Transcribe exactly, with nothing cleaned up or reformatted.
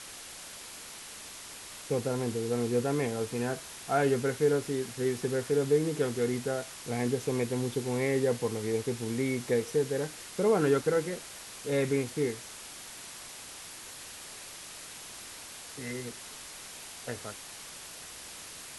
Totalmente, totalmente. Yo también, al final, a ver, yo prefiero, sí, sí, sí prefiero Britney, que aunque ahorita la gente se mete mucho con ella por los videos que publica, etcétera. Pero bueno, yo creo que eh, Britney Spears. Sí, exacto.